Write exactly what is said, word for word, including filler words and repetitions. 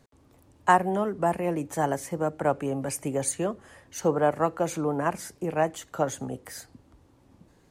Arnold va realitzar la seva pròpia investigació sobre roques lunars i raigs còsmics.